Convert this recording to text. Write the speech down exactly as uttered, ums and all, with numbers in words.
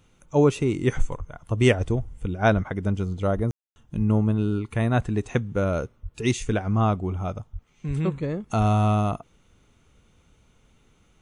أول شيء يحفر طبيعته في العالم حق Dungeons and Dragons إنه من الكائنات اللي تحب تعيش في الأعماق والهذا. أوكي. آه